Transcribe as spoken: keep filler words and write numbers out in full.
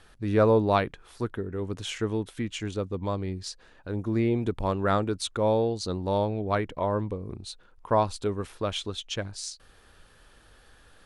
The yellow light flickered over the shriveled features of the mummies and gleamed upon rounded skulls and long white arm bones crossed over fleshless chests.